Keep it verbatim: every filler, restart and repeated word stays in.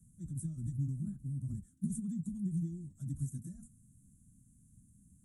Et comme ça, dès que nous l'aurons, on pourra en parler. Dans ce modèle, commande des vidéos à des prestataires.